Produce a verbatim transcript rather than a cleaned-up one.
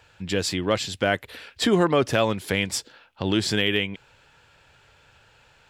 Jessie rushes back to her motel and faints, hallucinating.